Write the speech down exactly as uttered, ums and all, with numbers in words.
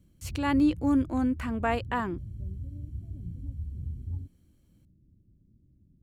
सिख्लानि उन उन थांबाय आं।